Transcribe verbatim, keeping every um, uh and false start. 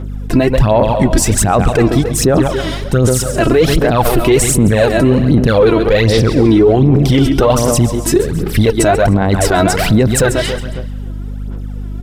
nicht haben über sich selber, dann gibt es ja das Recht auf Vergessenwerden in der Europäischen Union, gilt das seit vierzehnten Mai zweitausendvierzehn.